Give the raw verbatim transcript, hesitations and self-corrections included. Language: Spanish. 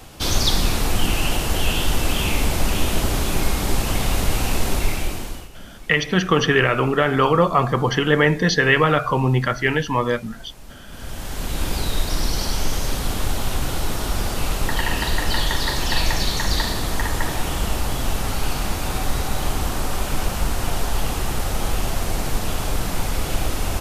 Esto es considerado un gran logro, aunque posiblemente se deba a las comunicaciones modernas.